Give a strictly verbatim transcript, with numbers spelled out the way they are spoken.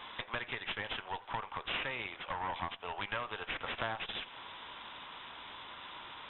Medicaid expansion will, quote-unquote, save a rural hospital. We know that it's the fastest